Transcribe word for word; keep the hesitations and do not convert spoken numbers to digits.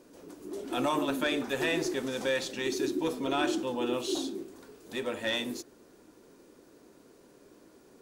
I normally find the hens give me the best races. Both my national winners, they were hens.